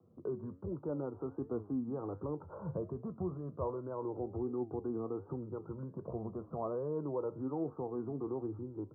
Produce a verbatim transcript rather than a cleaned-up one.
du Pont-Canal. Ça s'est passé hier. La plainte a été déposée par le maire Laurent Bruno pour dégradation de biens publics et provocation à la haine ou à la violence en raison de l'origine des